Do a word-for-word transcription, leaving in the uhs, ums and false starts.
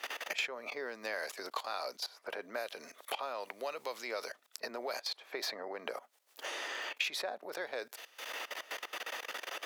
showing here and there through the clouds that had met and piled one above the other in the west facing her window. She sat with her head